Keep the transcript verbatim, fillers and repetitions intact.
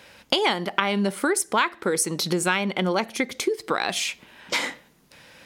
And I am the first Black person to design an electric toothbrush.